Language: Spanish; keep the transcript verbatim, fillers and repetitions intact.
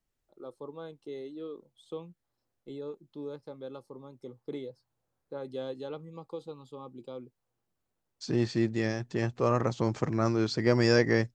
la forma en que ellos son, ellos, tú debes cambiar la forma en que los crías. O sea, ya, ya las mismas cosas no son aplicables. Sí, sí, tienes, tienes toda la razón, Fernando. Yo sé que a medida que,